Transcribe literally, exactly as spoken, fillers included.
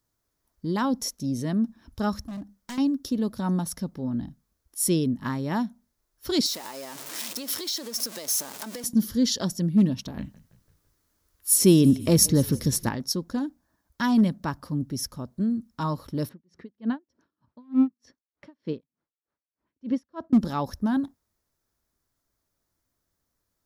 Laut diesem braucht man ein Kilogramm Mascarpone, zehn Eier, frische Eier. Je frischer, desto besser. Am besten frisch aus dem Hühnerstall. zehn Esslöffel Kristallzucker, eine Packung Biskotten, auch Löffelbiskuit genannt, und Kaffee. Die Biskotten braucht man